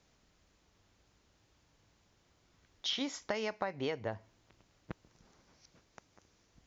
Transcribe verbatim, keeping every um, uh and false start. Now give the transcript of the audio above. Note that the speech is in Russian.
чистая победа